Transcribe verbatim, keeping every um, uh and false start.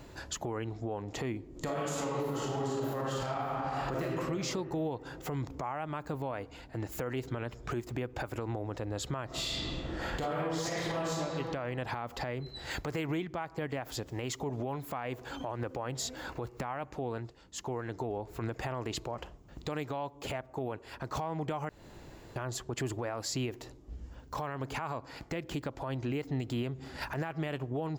scoring one two. Down struggled for scores in the first half, but the crucial goal from Barra McAvoy in the thirtieth minute proved to be a pivotal moment in this match. Down was six minutes down at half time, but they reeled back their deficit and they scored one five on the bounce, with Dara Poland scoring a goal from the penalty spot. Donegal kept going and Colin O'Doherty chance, which was well saved. Conor McCahill did kick a point late in the game, and that made it one